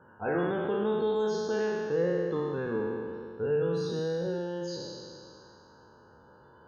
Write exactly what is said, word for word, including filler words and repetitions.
A lo mejor no todo es perfecto, pero, pero sé.